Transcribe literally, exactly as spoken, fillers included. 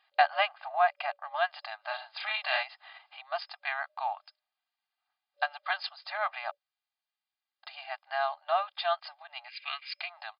At length the White Cat reminded him that in three days he must appear at court, and the prince was terribly upset. He had now no chance of winning his father's kingdom,